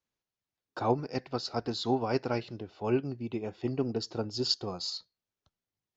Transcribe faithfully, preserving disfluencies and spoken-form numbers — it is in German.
Kaum etwas hatte so weitreichende Folgen wie die Erfindung des Transistors.